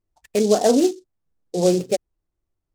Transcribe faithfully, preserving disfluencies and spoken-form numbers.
حلو قوي.